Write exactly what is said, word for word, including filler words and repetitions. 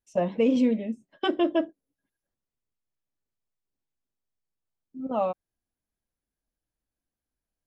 Certo, em julho.